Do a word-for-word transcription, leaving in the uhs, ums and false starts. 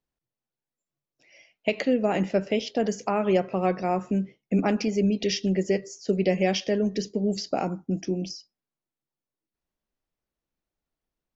Haeckel war ein Verfechter des Arierparagraphen im antisemitischen Gesetz zur Wiederherstellung des Berufsbeamtentums.